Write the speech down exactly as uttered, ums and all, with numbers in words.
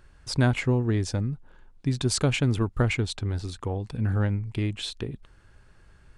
this natural reason, these discussions were precious to Missus Gold in her engaged state.